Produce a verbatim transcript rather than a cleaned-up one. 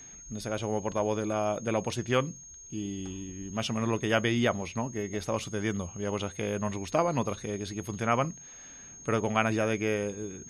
en este caso como portavoz de la, de la oposición, y más o menos lo que ya veíamos, ¿no? que, que estaba sucediendo. Había cosas que no nos gustaban, otras que, que sí que funcionaban, pero con ganas ya de que